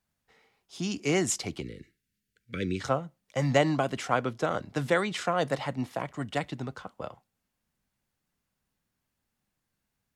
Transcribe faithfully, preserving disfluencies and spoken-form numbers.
He is taken in by Micha and then by the tribe of Dan, the very tribe that had in fact rejected the Makallel.